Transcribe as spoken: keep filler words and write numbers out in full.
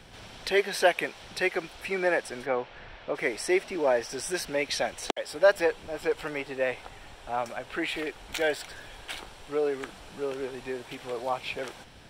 take a second, take a few minutes and go, okay, safety-wise, does this make sense? All right, so that's it. That's it for me today. Um, I appreciate you guys, really, really, really do, the people that watch